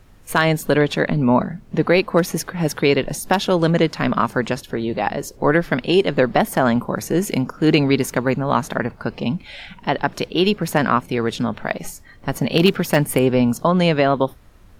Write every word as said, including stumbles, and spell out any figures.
science, literature, and more. The Great Courses has created a special limited time offer just for you guys. Order from eight of their best-selling courses, including Rediscovering the Lost Art of Cooking, at up to eighty percent off the original price. That's an eighty percent savings, only available